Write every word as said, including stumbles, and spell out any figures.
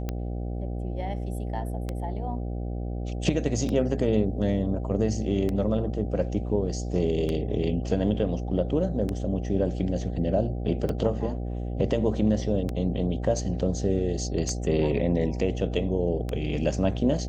¿De actividades físicas haces algo? Fíjate que sí, y ahorita que me, me acordé, eh, normalmente practico este eh, entrenamiento de musculatura, me gusta mucho ir al gimnasio general, e hipertrofia. Ajá, Eh, tengo gimnasio en, en, en mi casa, entonces este, en el techo tengo eh, las máquinas